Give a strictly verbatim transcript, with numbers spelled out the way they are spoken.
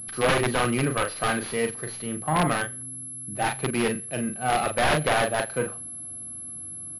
destroyed his own universe trying to save Christine Palmer, that could be an, an, uh, a bad guy that could